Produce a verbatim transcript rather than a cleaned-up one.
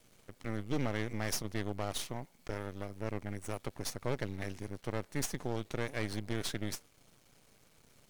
prende due maestro Diego Basso per aver organizzato questa cosa, che è il direttore artistico, oltre a esibirsi lui